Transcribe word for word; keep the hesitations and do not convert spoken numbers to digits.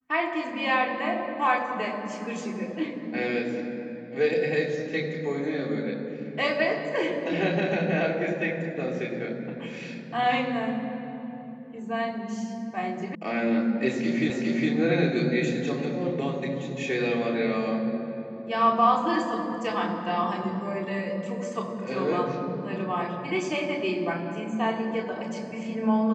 Herkes bir yerde partide şıkır şıkır. Evet. Ve hepsi tek tip oynuyor ya böyle. Evet. Herkes tek tip dans ediyor. Aynen. Güzelmiş bence. Aynen. Eski film, eski filmlere ne diyorsun? Yeşilçam ne kadar dandik şeyler var ya. Ya bazıları sapıkça, hatta hani böyle çok sapıkça Evet. olanları var. Bir de şey de değil bak, cinsellik ya da açık bir film olması